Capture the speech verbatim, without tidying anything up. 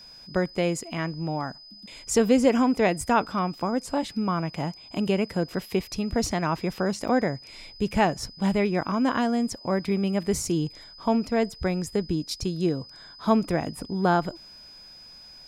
birthdays, and more. So visit homethreads.com forward slash Monica and get a code for fifteen percent off your first order. Because whether you're on the islands or dreaming of the sea, Home Threads brings the beach to you. Home Threads, love.